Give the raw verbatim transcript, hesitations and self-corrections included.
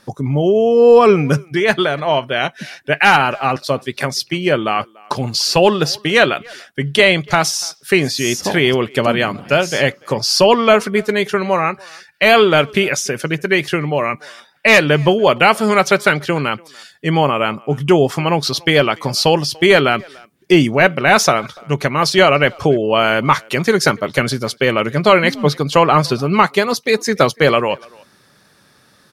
Och molndelen av det, det är alltså att vi kan spela konsolspelen. För Game Pass finns ju i tre olika varianter. Det är konsoler för nittionio kronor i månaden, eller P C för nittionio kronor i månaden, eller båda för hundratrettiofem kronor i månaden. Och då får man också spela konsolspelen i webbläsaren. Då kan man alltså göra det på eh, Macen till exempel. Kan du sitta och spela. Du kan ta din Xbox Control, ansluta till Macen och sp- sitta och spela då.